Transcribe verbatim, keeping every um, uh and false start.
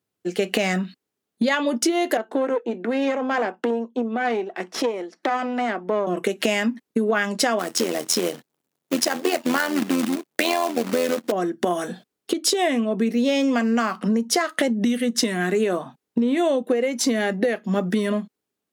keken. Yamo tye ka kodo i dwiro ma lapiny i mail acel tonne aboro keken i wang cawa acel acel. I cabit man dudu piny obedo pol pol ki ceng obiro ryeny manok ni cakke diki ceng aryo nio kwede ceng adek ma bino.